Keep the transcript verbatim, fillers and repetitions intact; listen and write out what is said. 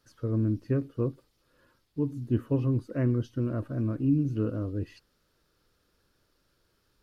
experimentiert wird, wurde die Forschungseinrichtung auf einer Insel errichtet.